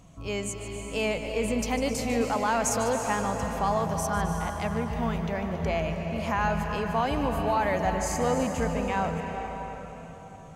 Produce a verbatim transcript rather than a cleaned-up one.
is it is intended to allow a solar panel to follow the sun at every point during the day. We have a volume of water that is slowly dripping out